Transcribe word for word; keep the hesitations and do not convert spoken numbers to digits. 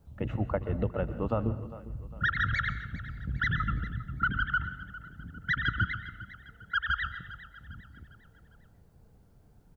keď fúkate dopredu, dozadu.